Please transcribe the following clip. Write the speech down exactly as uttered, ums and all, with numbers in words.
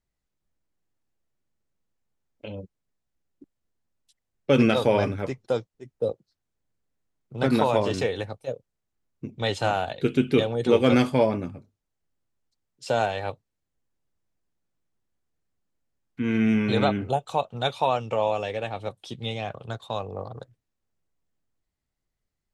เออเปิ้ลนคติ๊กตอกแมรครับนติ๊กตอกติ๊กตอกนเปิ้ลนครครเฉยๆเลยครับแค่ไม่ใช่จุดจุดจุดยังไม่ถูกครับแล้วก็นครนะครับใช่ครับอืหรือแบบนมครนครรออะไรก็ได้ครับแบบคิดง่ายๆว่านครรออะไร